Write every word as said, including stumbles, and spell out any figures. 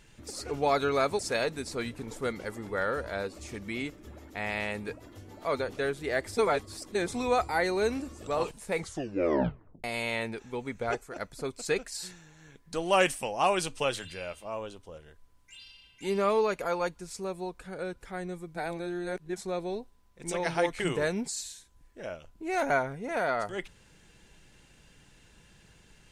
Water level said, so you can swim everywhere as it should be. And oh, there, there's the exit. There's Lua Island. Well, thanks for war. And we'll be back for episode six. Delightful. Always a pleasure, Jeff. Always a pleasure. You know, like I like this level, uh, kind of a better this level. It's no like a haiku. More condensed. Yeah. Yeah. Yeah. It's very